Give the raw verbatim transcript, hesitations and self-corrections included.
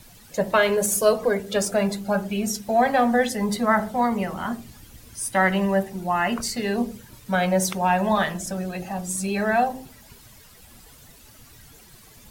To find the slope, we're just going to plug these four numbers into our formula, starting with y two minus y one. So we would have zero